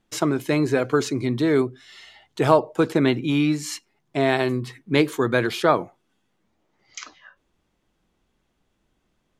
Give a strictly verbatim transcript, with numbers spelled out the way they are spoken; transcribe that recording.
some of the things that a person can do to help put them at ease and make for a better show?